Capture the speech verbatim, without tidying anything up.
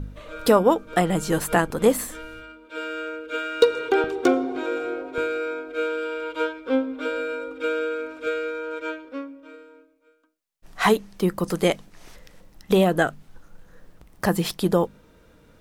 今日もマイラジオスタートです。はい、ということでレアな風邪ひきの